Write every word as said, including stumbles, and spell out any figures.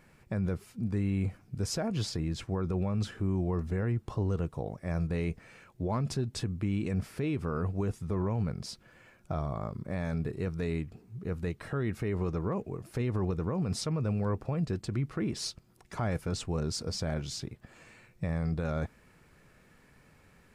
And the the the Sadducees were the ones who were very political, and they wanted to be in favor with the Romans. Um, and if they if they curried favor with the Ro- favor with the Romans, some of them were appointed to be priests. Caiaphas was a Sadducee, and uh,